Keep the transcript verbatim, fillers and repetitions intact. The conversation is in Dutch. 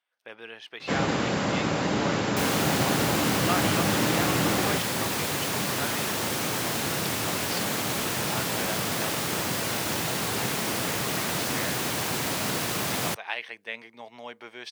We hebben er een speciale jingle voor. Lars, dat is voor jou een voice van Ik had er eigenlijk denk ik nog nooit bewust